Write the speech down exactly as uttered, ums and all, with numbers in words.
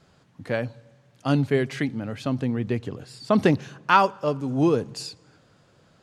Okay? Unfair treatment or something ridiculous. Something out of the woods.